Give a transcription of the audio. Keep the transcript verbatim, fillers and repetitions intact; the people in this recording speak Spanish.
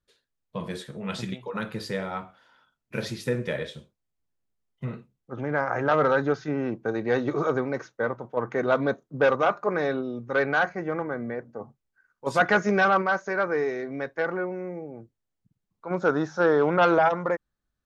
Entonces, una Ujú. silicona que sea resistente a eso. Mm. Pues mira, ahí la verdad yo sí pediría ayuda de un experto, porque la me- verdad con el drenaje yo no me meto. O sea, Sí. casi nada más era de meterle un, ¿cómo se dice? Un alambre